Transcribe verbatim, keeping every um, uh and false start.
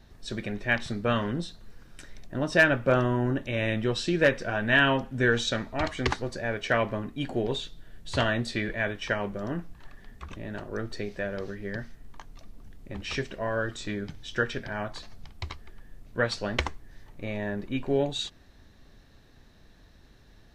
So we can attach some bones. And let's add a bone, and you'll see that uh, now there's some options. Let's add a child bone equals sign to add a child bone. And I'll rotate that over here. And Shift R to stretch it out, breast length, and equals.